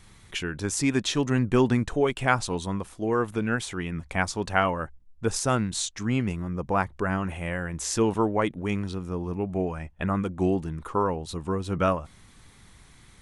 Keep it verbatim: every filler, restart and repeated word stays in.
To see the children building toy castles on the floor of the nursery in the castle tower, the sun streaming on the black-brown hair and silver-white wings of the little boy and on the golden curls of Rosabella.